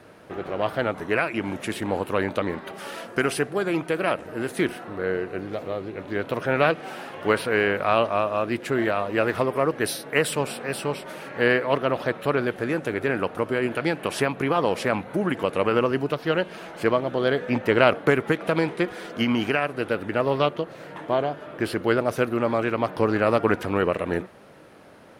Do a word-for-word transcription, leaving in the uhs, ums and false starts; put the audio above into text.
que trabaja en Antequera y en muchísimos otros ayuntamientos. Pero se puede integrar, es decir, eh, el, el director general pues eh, ha, ha dicho y ha, y ha dejado claro que esos, esos eh, órganos gestores de expedientes que tienen los propios ayuntamientos, sean privados o sean públicos a través de las diputaciones, se van a poder integrar perfectamente y migrar determinados datos para que se puedan hacer de una manera más coordinada con esta nueva herramienta.